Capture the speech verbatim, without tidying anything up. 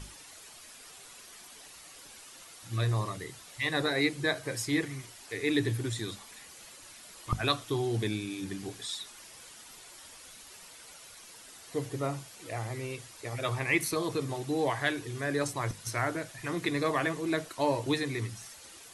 الله ينور عليك. هنا بقى يبدأ تأثير قلة الفلوس يظهر وعلاقته بال... بالبؤس. شفت بقى؟ يعني يعني لو هنعيد صياغة الموضوع، هل المال يصنع السعادة؟ احنا ممكن نجاوب عليه ونقول لك اه within limits.